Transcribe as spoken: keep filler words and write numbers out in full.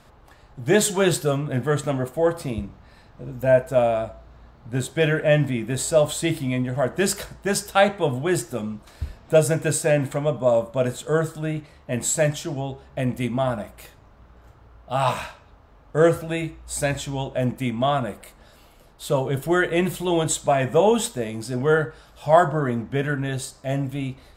This wisdom, in verse number fourteen, that uh, this bitter envy, this self-seeking in your heart, this, this type of wisdom doesn't descend from above, but it's earthly and sensual and demonic. Ah, earthly, sensual, and demonic. So if we're influenced by those things and we're harboring bitterness, envy,